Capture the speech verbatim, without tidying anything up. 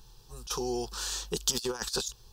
tool. It gives you access